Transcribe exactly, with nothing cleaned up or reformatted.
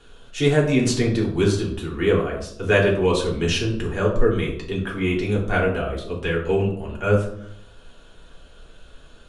She had the instinctive wisdom to realize that it was her mission to help her mate in creating a paradise of their own on Earth.